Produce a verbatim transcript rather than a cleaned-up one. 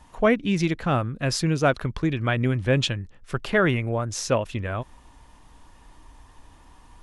Quite easy to come as soon as I've completed my new invention for carrying one's self, you know.